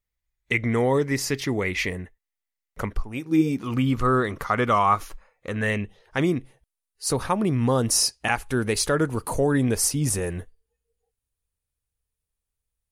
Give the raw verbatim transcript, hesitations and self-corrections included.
ignore the situation, completely leave her and cut it off. And then, I mean, so how many months after they started recording the season